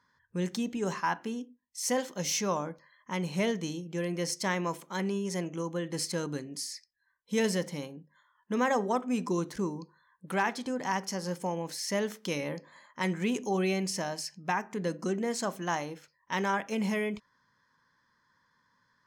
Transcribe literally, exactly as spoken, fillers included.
will keep you happy, self-assured, and healthy during this time of unease and global disturbance. Here's the thing, no matter what we go through, gratitude acts as a form of self-care and reorients us back to the goodness of life and our inherent